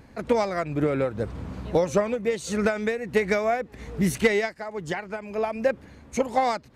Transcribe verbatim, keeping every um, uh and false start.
Тартып алган бирөөлөр деп. Ошону беш жылдан бери Текебаев бизге якобы жардам кылам деп чуркап атып.